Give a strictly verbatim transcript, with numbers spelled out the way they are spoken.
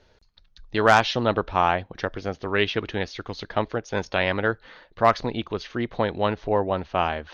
The irrational number pi, which represents the ratio between a circle's circumference and its diameter, approximately equals three point one four one five.